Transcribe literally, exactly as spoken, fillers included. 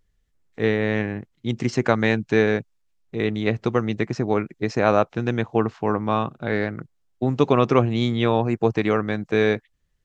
eh, intrínsecamente, eh, y esto permite que se, vol- que se adapten de mejor forma eh, junto con otros niños y posteriormente